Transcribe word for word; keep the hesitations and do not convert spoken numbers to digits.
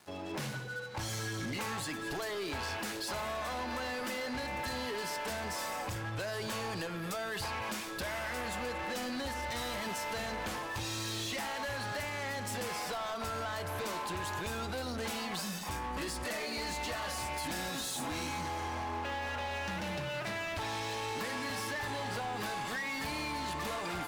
Music plays somewhere in the distance. The universe turns within this instant. Shadows dance as sunlight filters through the leaves. This day is just too sweet. Midnight settles on the breeze, blowing